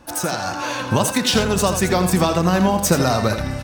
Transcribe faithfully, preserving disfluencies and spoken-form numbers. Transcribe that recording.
Was gibt Schöneres als die ganze Welt an einem Ort zu erleben?